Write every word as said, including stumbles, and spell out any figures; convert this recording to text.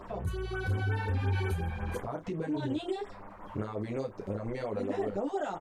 பார்த்திபன். நீங்க? நான் வினோத், ரம்யாவோட லவர்.